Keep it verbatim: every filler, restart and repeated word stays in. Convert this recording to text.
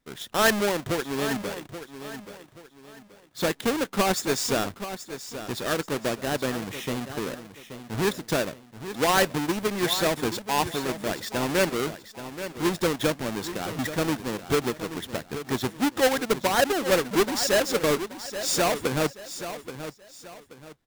I'm more important than anybody. So I came across this uh, this article by a guy by the name of Shane Perret. And here's the title: Why Believing Yourself is Awful Advice. Now remember, please don't jump on this guy. He's coming from a biblical perspective. Because if you go into the Bible, what it really says about self and how self and how self and how